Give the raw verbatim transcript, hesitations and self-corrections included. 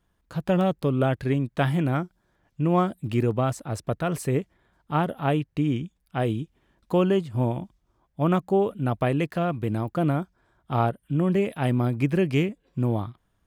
ᱠᱷᱟᱛᱲᱟ ᱛᱚᱞᱞᱟᱴ ᱨᱤᱧ ᱛᱟᱦᱮᱱᱟ ᱱᱚᱣᱟ ᱜᱤᱨᱟᱹᱵᱟᱥ ᱦᱟᱥᱯᱟᱛᱟᱞ ᱥᱮ ᱟᱨ ᱟᱭ ᱴᱤ ᱟᱭ ᱠᱚᱞᱮᱡᱽ ᱦᱚᱸ ᱚᱱᱟᱠᱚ ᱱᱟᱯᱟᱭ ᱞᱮᱠᱟ ᱵᱮᱱᱟᱣ ᱠᱟᱱᱟ ᱟᱨ ᱱᱚᱰᱮ ᱟᱭᱢᱟ ᱜᱤᱫᱽᱨᱟᱹ ᱜᱮ ᱱᱚᱣᱟ